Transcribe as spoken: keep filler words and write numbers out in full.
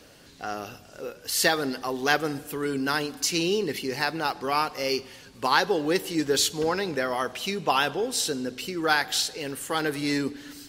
uh, seven eleven through nineteen. If you have not brought a Bible with you this morning, there are pew Bibles in the pew racks in front of you